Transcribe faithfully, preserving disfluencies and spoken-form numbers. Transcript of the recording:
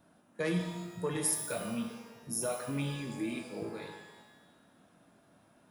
ਕਈ ਪੁਲਿਸ ਕਰਮੀ ਜ਼ਖ਼ਮੀ ਵੀ ਹੋ ਗਏ